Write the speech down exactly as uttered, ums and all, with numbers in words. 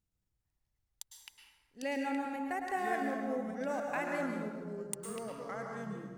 Le nɔnɔmetata nogo blɔ aɖe me.